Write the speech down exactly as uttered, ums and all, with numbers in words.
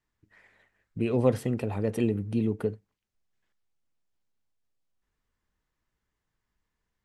بيأوفر ثينك الحاجات اللي بتجيله كده.